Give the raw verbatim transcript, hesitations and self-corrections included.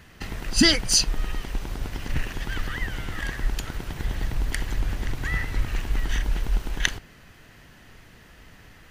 Sit!